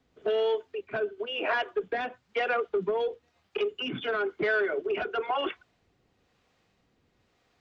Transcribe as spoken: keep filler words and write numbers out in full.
polls because we had the best get out the vote in Eastern Ontario. We had the most